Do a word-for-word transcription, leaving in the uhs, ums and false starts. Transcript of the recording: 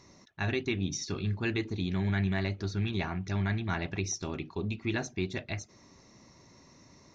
Avrete visto in quel vetrino un animaletto somigliante a un animale preistorico di cui la specie è